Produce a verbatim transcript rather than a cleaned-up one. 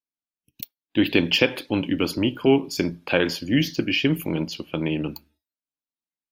Durch den Chat und übers Mikro sind teils wüste Beschimpfungen zu vernehmen.